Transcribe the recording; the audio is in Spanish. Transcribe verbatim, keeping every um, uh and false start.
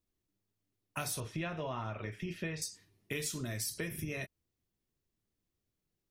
Asociado a arrecifes, es una especie